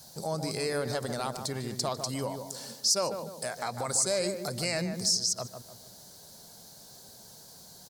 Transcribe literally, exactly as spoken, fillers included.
on the air and having an opportunity to talk to you all. So I want to say, again, this is a